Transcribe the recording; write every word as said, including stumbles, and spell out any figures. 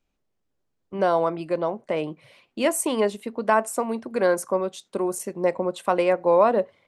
Não, amiga, não tem. E assim, as dificuldades são muito grandes, como eu te trouxe, né, como eu te falei agora,